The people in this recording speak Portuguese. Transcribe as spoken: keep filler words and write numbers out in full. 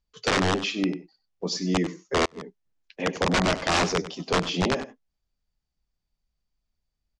futuramente conseguir é, reformar minha casa aqui todinha.